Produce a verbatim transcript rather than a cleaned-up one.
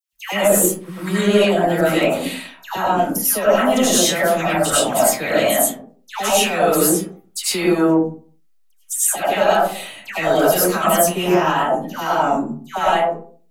That's really another thing. Um, so I'm going to just share from my personal experience. I chose to suck it up. I love those comments he had. Um, but